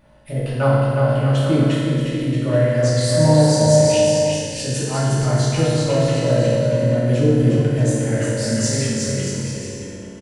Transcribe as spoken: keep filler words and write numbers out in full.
and it cannot, cannot, cannot speak, speak, speak, regarding as a small sensation, since it occupies just as large a area in my visual field as the actual sensation.